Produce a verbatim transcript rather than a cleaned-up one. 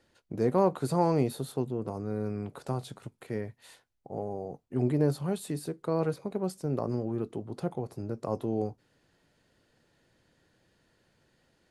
내가 그 상황에 있었어도 나는 그다지 그렇게 어 용기 내서 할 수 있을까를 생각해 봤을 때는 나는 오히려 또 못할 것 같은데 나도